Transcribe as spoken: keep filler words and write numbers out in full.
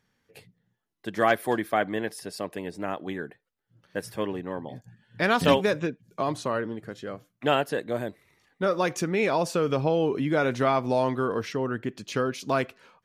to drive forty-five minutes to something is not weird. That's totally normal. And I so, think that, that oh, I'm sorry, I didn't mean to cut you off. No, that's it. Go ahead. No, like to me also the whole, you got to drive longer or shorter, get to church. Like